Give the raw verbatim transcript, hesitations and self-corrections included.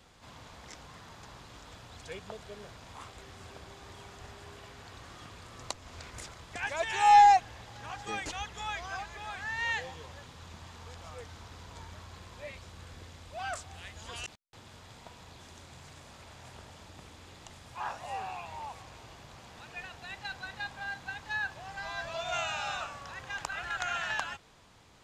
Straight मत करना। Catch it! Not going, not going, not going.